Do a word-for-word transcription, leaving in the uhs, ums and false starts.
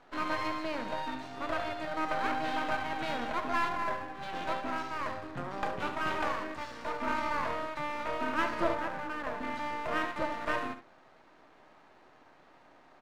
Mama Emil, Mama Emil, Mama Emil, Mama Emil, Tok Lala, Tok Lala, Tok Lala, Tok Lala, Acung Asmara, Acung Asmara.